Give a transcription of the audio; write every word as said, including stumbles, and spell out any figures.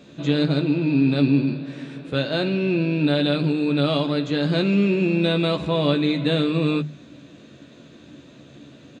جهنم فأن له نار جهنم خالدا